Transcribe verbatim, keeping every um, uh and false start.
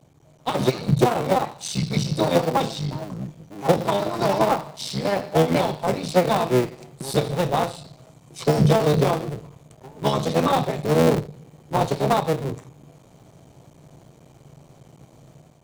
啊，你叫我是不是重要的关系？我讲的话，是来我们要把你现在的社会关系，从教到教育，拿这个拿来读，拿这个拿来读。